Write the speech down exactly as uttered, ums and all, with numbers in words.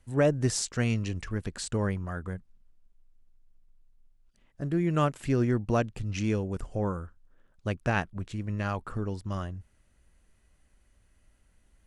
read this strange and terrific story, Margaret? And do you not feel your blood congeal with horror, like that which even now curdles mine?